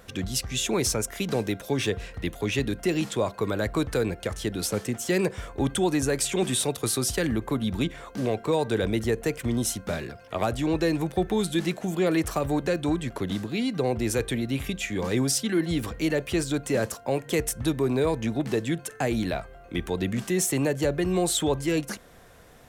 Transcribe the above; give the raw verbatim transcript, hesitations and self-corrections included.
de discussion et s'inscrit dans des projets, des projets de territoire comme à la Cotonne, quartier de Saint-Étienne, autour des actions du centre social Le Colibri ou encore de la médiathèque municipale. Radio Ondaine vous propose de découvrir les travaux d'ados du Colibri dans des ateliers d'écriture et aussi le livre et la pièce de théâtre En quête de bonheur du groupe d'adultes Aïla. Mais pour débuter, c'est Nadia Ben Mansour, directrice